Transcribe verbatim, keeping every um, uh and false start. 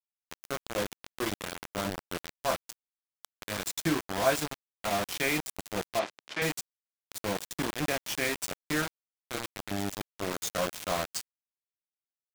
Two horizon uh, shades, as well as shades, as well as two index shades up here. So you can use it for star shots.